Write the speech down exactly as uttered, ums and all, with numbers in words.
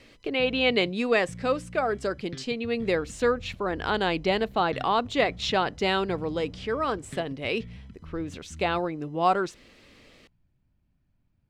Canadian and U S Coast Guards are continuing their search for an unidentified object shot down over Lake Huron Sunday. The crews are scouring the waters.